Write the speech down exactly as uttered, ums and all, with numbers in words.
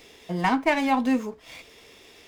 à l'intérieur de vous.